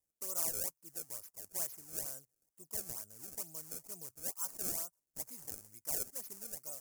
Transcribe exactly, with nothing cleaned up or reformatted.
तो रावप तुजें बसपावपो आशिल्ल्यान तुका मानवी संबंदांचें म्हत्व आसना हाची जाणविकायूच नाशिल्ली म्हाका.